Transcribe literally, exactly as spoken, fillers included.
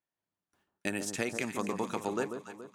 And it's taken from the book of Philippians.